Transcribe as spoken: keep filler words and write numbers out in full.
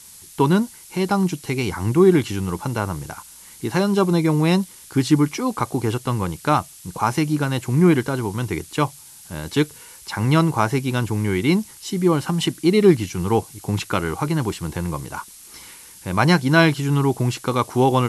또는 해당 주택의 양도일을 기준으로 판단합니다. 이 사연자분의 경우엔 그 집을 쭉 갖고 계셨던 거니까 과세기간의 종료일을 따져보면 되겠죠. 에, 즉 작년 과세기간 종료일인 십이월 삼십일일을 기준으로 이 공시가를 확인해 보시면 되는 겁니다. 에, 만약 이날 기준으로 공시가가 구억 원을